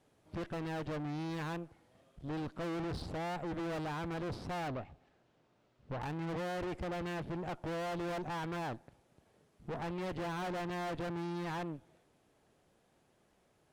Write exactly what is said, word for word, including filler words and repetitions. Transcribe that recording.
وفقنا جميعا للقول الصائب والعمل الصالح، وأن يبارك لنا في الأقوال والأعمال، وأن يجعلنا جميعا